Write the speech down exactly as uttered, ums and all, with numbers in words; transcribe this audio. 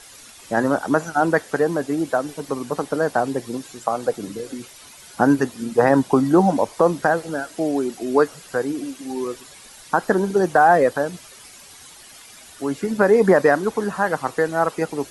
يعني م- مثلا عندك في ريال مدريد، عندك بدل البطل ثلاثة، عندك فينيسيوس، عندك امبابي، عندك بلينجهام، كلهم ابطال فعلا يعرفوا يبقوا وجه فريق، وحتى بالنسبه للدعايه فاهم. ويشيل فريق بي- بيعملوا كل حاجه حرفيا، يعرف ياخد